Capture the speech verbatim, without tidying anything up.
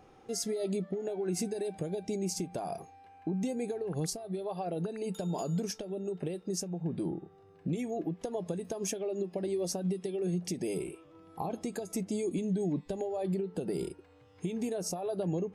ಯಶಸ್ವಿಯಾಗಿ ಪೂರ್ಣಗೊಳಿಸಿದರೆ ಪ್ರಗತಿ ನಿಶ್ಚಿತ. ಉದ್ಯಮಿಗಳು ಹೊಸ ವ್ಯವಹಾರದಲ್ಲಿ ತಮ್ಮ ಅದೃಷ್ಟವನ್ನು ಪ್ರಯತ್ನಿಸಬಹುದು. ನೀವು ಉತ್ತಮ ಫಲಿತಾಂಶಗಳನ್ನು ಪಡೆಯುವ ಸಾಧ್ಯತೆಗಳು ಹೆಚ್ಚಿದೆ. ಆರ್ಥಿಕ ಸ್ಥಿತಿಯು ಇಂದು ಉತ್ತಮವಾಗಿರುತ್ತದೆ. ಹಿಂದಿನ ಸಾಲದ ಮರು